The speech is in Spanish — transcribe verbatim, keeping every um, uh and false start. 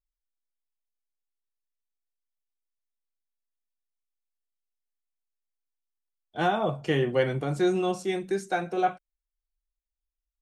Ah, ok, bueno, entonces no sientes tanto la